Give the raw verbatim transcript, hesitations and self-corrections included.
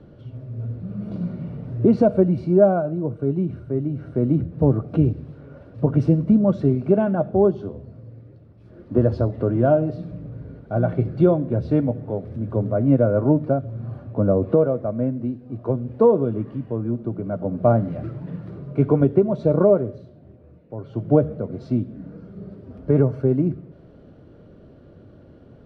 Esa felicidad, digo feliz, feliz, feliz, ¿por qué? Porque sentimos el gran apoyo de las autoridades a la gestión que hacemos con mi compañera de ruta, con la doctora Otamendi y con todo el equipo de U T U que me acompaña. Que cometemos errores, por supuesto que sí, pero feliz